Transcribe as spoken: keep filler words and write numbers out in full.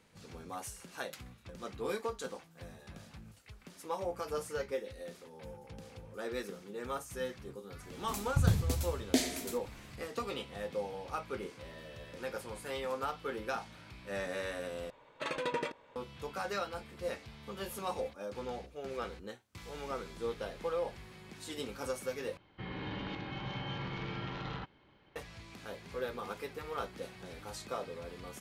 と思います。はい。まあ、どういうこっちゃと、えー、スマホをかざすだけで、えーと、ライブ映像が見れますぜっていうことなんですけど、まあ、まさにその通りなんですけど、えー、特に、えーと、アプリ、えー、なんかその専用のアプリが、えー、とかではなくて、本当にスマホ、えー、このホーム画面ね、ホーム画面の状態、これを シーディー にかざすだけで、はい、これ、まあ、開けてもらって、えー、歌詞カードがあります。